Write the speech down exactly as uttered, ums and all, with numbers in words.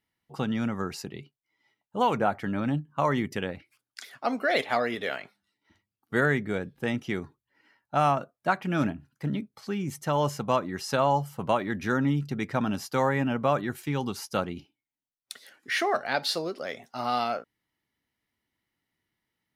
Brooklyn University. Hello, Doctor Noonan. How are you today? I'm great. How are you doing? Very good. Thank you. Uh, Doctor Noonan, can you please tell us about yourself, about your journey to become an historian, and about your field of study? Sure, absolutely. Uh,